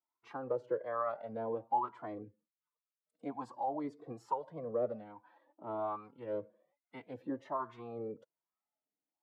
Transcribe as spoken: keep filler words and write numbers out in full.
Churnbuster era and now with Bullet Train, it was always consulting revenue. Um, you know, if you're charging